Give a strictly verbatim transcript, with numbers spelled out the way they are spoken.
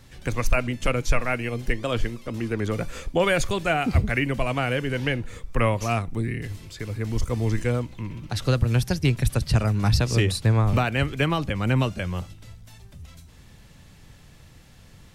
que es va estar mitja hora xerrant i jo entenc que la gent canvi d'emissora. Molt bé, escolta, amb carinyo per la mare, eh, evidentment, però clar, vull dir, si la gent busca música... Mm. Escolta, però no estàs dient que estàs xerrant massa? Sí. Doncs anem a... Va, anem, anem al tema, anem al tema.